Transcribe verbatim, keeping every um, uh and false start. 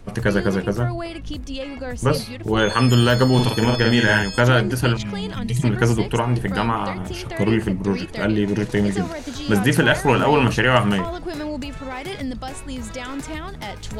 كذا كذا كذا بس. والحمد لله جابوا تقييمات جميله يعني، وكذا اديتها لكذا دكتور عندي في الجامعه شكروا لي في البروجكت، قال لي بروجكت جميل جدا، بس دي في الاخر والاول مشاريع وهميه.